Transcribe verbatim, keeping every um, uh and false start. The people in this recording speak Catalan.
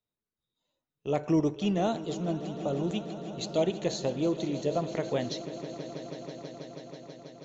La cloroquina és un antipalúdic històric que s'havia utilitzat amb freqüència.